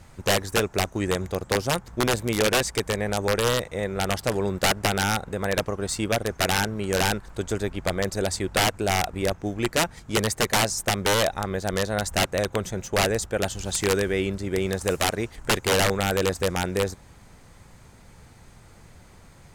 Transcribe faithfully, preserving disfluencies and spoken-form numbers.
text del Pla Cuidem Tortosa, unes millores que tenen a veure en la nostra voluntat d'anar de manera progressiva reparant, millorant tots els equipaments de la ciutat, la via pública, i en aquest cas també, a més a més, han estat eh, consensuades per l'Associació de Veïns i Veïnes del barri, perquè era una de les demandes